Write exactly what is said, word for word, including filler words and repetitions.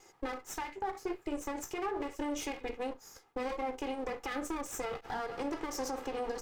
Now, cytotoxic T cells cannot differentiate between whether they are killing the cancer cell or in the process of killing those